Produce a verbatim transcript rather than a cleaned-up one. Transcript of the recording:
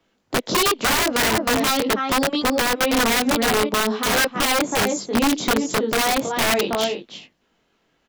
The key driver behind the booming memory revenue were higher prices due to supply storage.